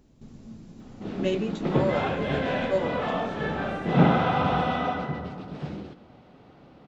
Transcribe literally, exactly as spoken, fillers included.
Maybe tomorrow we'll be told.